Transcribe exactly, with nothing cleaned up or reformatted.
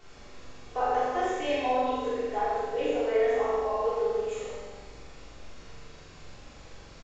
But I first say more needs to be done to raise awareness of our water pollution.